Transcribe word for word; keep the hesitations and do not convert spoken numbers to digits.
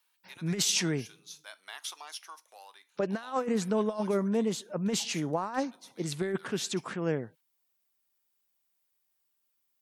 mystery. But now it is no longer a mystery. Why? It is very crystal clear.